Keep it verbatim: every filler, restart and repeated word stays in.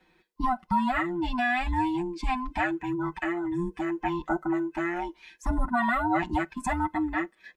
ยกตัวอย่างง่ายๆเลยอย่างเช่นการไปเวิร์กเอาท์หรือการไปออกกำลังกายสมมติว่าเราอยากที่จะลดน้ำหนัก